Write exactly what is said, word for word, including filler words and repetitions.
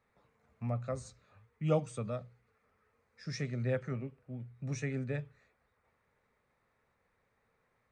Makas yoksa da şu şekilde yapıyorduk. Bu, bu şekilde